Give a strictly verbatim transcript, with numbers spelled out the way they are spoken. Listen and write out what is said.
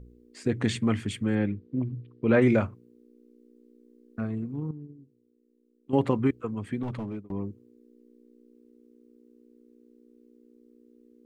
سكة شمال في شمال. مم. وليلى. أيوة. نقطة بيضاء، ما في نقطة بيضاء برضه.